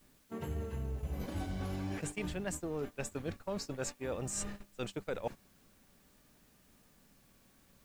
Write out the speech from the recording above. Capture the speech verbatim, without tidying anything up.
Christine, schön, dass du, dass du mitkommst und dass wir uns so ein Stück weit auch